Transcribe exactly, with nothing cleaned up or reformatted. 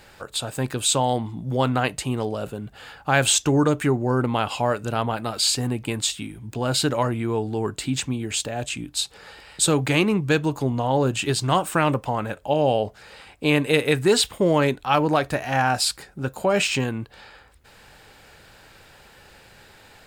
I think of Psalm one nineteen eleven. I have stored up your word in my heart that I might not sin against you. Blessed are you, O Lord. Teach me your statutes. So gaining biblical knowledge is not frowned upon at all. And at this point, I would like to ask the question,